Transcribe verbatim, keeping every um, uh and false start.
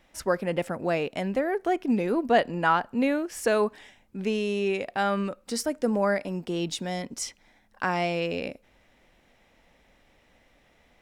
work in a different way, and they're like new but not new. So the um just like the more engagement I